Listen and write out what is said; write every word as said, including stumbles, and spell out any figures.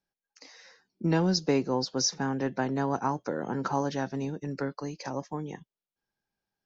Noah's Bagels was founded by Noah Alper on College Avenue in Berkeley, California.